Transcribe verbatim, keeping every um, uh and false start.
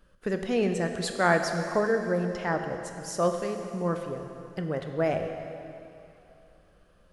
For the pains, I prescribed some quarter-grain tablets of sulfate of morphia and went away.